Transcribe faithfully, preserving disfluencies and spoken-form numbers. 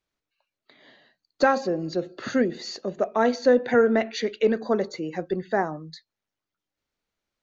Dozens of proofs of the isoperimetric inequality have been found.